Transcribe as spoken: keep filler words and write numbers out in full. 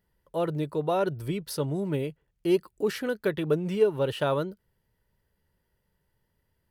और निकोबार द्वीपसमूह में एक उष्णकटिबंधीय वर्षावन